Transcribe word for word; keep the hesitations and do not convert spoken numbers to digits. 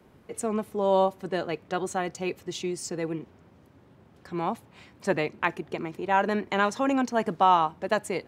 It's on the floor for the like double-sided tape for the shoes so they wouldn't come off, so they I could get my feet out of them. And I was holding onto like a bar, but that's it.